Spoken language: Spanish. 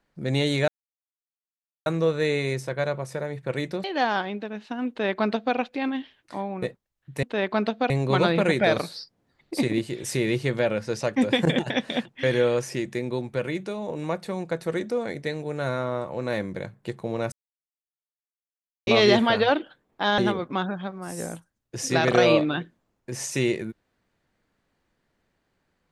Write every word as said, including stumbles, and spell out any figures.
Venía llegando de sacar a pasear a mis perritos. Mira, interesante. ¿Cuántos perros tienes? O uno. Te- ¿De ¿Cuántos perros? Tengo Bueno, dos dijiste perritos. perros. Sí, dije, sí, dije perros, exacto. Pero sí, tengo un perrito, un macho, un cachorrito y tengo una, una hembra, que es como una ¿Y más ella es vieja. mayor? Ah, es la Y, más s- mayor. sí, La pero reina. sí,